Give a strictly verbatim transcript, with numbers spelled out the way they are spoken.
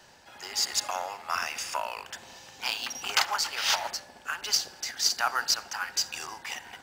This is all my fault. Hey, it wasn't your fault. I'm just too stubborn sometimes. You can